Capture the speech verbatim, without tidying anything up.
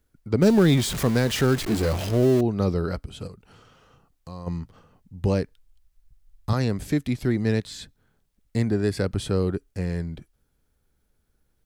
the memories from that church is a whole nother episode. Um, but I am fifty-three minutes into this episode, and